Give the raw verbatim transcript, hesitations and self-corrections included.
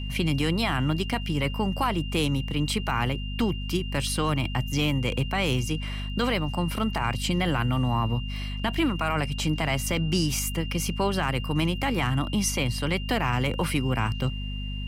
fine di ogni anno, di capire con quali temi principali tutti, persone, aziende e paesi, dovremo confrontarci nell'anno nuovo. La prima parola che ci interessa è beast, che si può usare come in italiano in senso letterale o figurato.